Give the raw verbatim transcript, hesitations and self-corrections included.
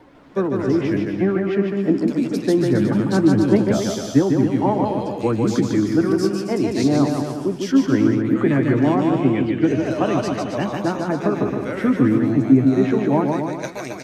Fertilization, aeration, and these things you're not even think of, they'll do all of it. Or you can do literally anything else. With TruGreen, you can have your lawn looking as good as a putting stick. That's not hyperbole. TruGreen is the official lawn.